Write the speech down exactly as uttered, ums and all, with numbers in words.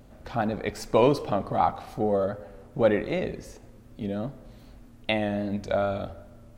kind of expose punk rock for what it is, you know? And uh,